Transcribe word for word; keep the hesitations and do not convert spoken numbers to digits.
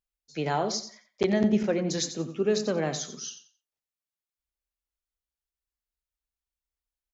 espirals tenen diferents estructures de braços.